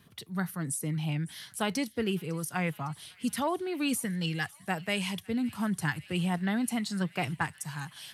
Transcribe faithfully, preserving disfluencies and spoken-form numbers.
referencing him. So I did believe it was over. He told me recently like that they had been in contact, but he had no intentions of getting back to her.